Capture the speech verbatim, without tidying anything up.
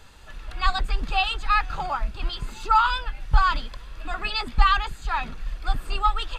Now let's engage our core. Give me strong body. Marina's bow to stern. Let's see what we can